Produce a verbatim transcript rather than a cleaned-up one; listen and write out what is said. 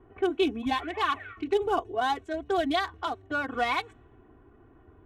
คุกิมิยะนะคะที่ต้องบอกว่าเจ้าตัวเนี้ยออกตัวแรง